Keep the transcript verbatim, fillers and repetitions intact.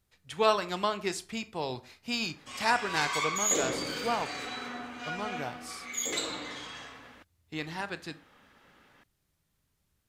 Dwelling among his people, he tabernacled among us and dwelt among us. He inhabited